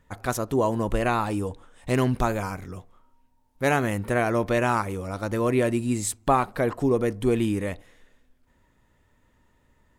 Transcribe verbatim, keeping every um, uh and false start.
a casa tua un operaio e non pagarlo. Veramente, raga, l'operaio, la categoria di chi si spacca il culo per due lire.